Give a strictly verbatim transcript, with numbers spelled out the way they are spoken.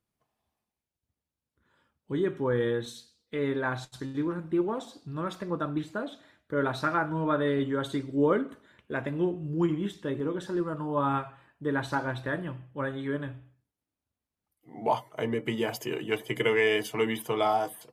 Oye, pues eh, las películas antiguas no las tengo tan vistas, pero la saga nueva de Jurassic World la tengo muy vista y creo que sale una nueva de la saga este año o el año que viene. Buah, ahí me pillas, tío. Yo es que creo que solo he visto las,